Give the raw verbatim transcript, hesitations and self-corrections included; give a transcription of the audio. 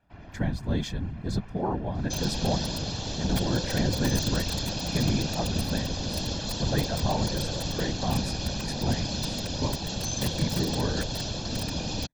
Translation is a poor one at this point, and the word translated rape can mean other things. The late apologist Greg Bahnsen explains, quote, the Hebrew word